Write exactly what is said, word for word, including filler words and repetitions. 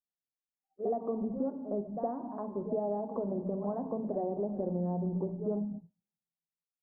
La condición está asociada con el temor a contraer la enfermedad en cuestión.